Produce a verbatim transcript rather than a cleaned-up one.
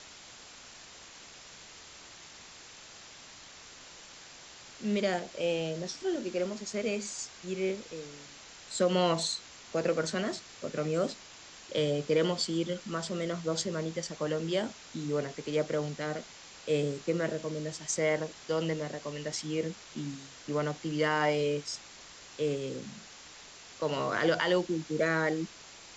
Mira, eh, nosotros lo que queremos hacer es ir, eh, somos cuatro personas, cuatro amigos, eh, queremos ir más o menos dos semanitas a Colombia y bueno, te quería preguntar eh, qué me recomiendas hacer, dónde me recomiendas ir y, y, bueno, actividades, eh, como algo, algo cultural.